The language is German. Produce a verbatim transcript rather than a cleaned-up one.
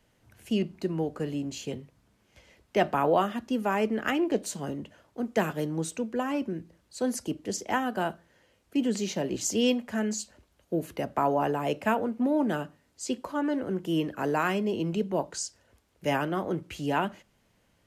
fiebte Murkelinchen. »Der Bauer hat die Weiden eingezäunt und darin musst du bleiben, sonst gibt es Ärger. Wie du sicherlich sehen kannst, ruft der Bauer Laika und Mona. Sie kommen und gehen alleine in die Box. Werner und Pia